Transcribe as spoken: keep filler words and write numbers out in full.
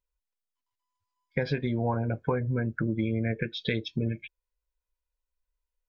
Cassidy won an appointment to the United States military.